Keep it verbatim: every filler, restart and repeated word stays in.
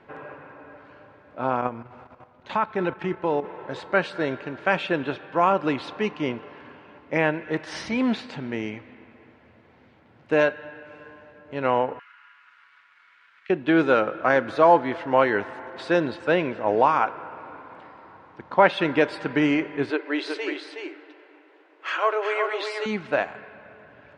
um, talking to people, especially in confession, just broadly speaking, and it seems to me that, you know, you could do the I absolve you from all your th- sins things a lot. The question gets to be, is it received? How do we receive that?